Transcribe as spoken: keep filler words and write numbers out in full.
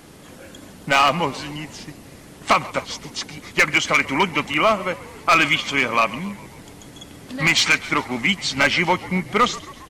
Námořníci. Fantastický. Jak dostali tu loď do té lahve? Ale víš, co je hlavní? Ne. Myslet trochu víc na životní prostředí.